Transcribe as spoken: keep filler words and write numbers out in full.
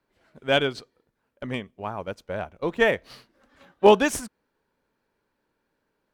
That is, I mean, wow, that's bad. Okay. Well, this is